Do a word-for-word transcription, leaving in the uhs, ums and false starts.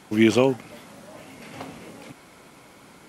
years old.